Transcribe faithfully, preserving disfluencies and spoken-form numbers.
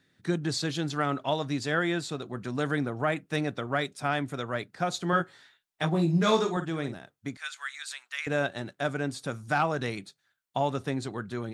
good decisions around all of these areas so that we're delivering the right thing at the right time for the right customer. And we know that we're doing that because we're using data and evidence to validate all the things that we're doing.